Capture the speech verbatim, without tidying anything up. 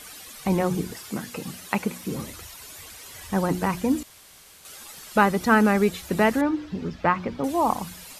I know he was smirking. I could feel it. I went back in. By the time I reached the bedroom, he was back at the wall.